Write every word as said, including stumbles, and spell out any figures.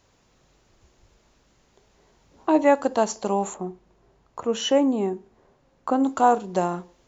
авиакатастрофа крушение конкорда